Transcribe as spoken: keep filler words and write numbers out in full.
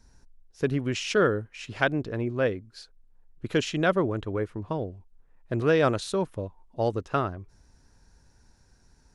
said he was sure she hadn't any legs, because she never went away from home, and lay on a sofa all the time.